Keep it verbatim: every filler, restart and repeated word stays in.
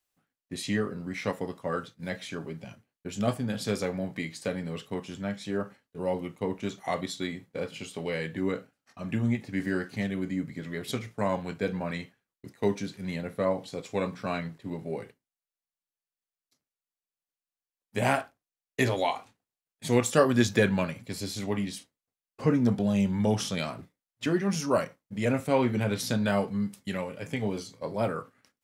this year and reshuffle the cards next year with them. There's nothing that says I won't be extending those coaches next year. They're all good coaches. Obviously, that's just the way I do it. I'm doing it to be very candid with you because we have such a problem with dead money with coaches in the N F L. So that's what I'm trying to avoid. That is a lot. So let's start with this dead money because this is what he's putting the blame mostly on. Jerry Jones is right. The N F L even had to send out, you know, I think it was a letter